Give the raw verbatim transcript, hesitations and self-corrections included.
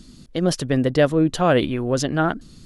It must have been the devil who taught it you, was it not?